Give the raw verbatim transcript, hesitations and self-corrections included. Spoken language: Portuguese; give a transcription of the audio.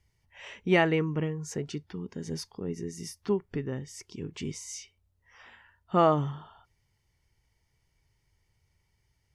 e a lembrança de todas as coisas estúpidas que eu disse. Oh!